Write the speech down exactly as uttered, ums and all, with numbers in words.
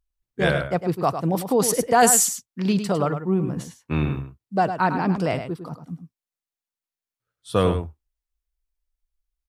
yeah. that we've got them. Of course, it does lead to a lot of rumors, mm. but I'm, I'm glad we've got them. So,